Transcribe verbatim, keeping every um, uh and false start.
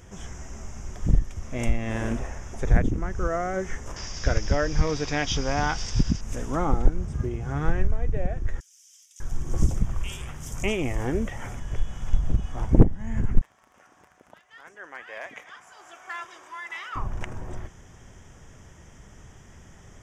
And it's attached to my garage. It's got a garden hose attached to that that runs behind my deck. And around under my deck.